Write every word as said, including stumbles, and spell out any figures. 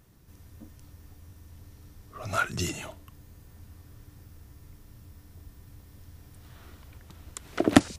Ronaldinho.